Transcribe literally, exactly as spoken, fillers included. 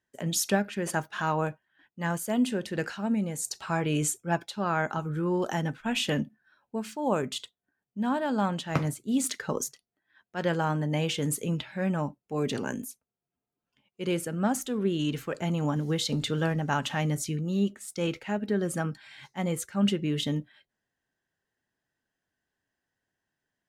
and structures of power now central to the Communist Party's repertoire of rule and oppression were forged not along China's east coast, but along the nation's internal borderlands. It is a must-read for anyone wishing to learn about China's unique state capitalism and its contribution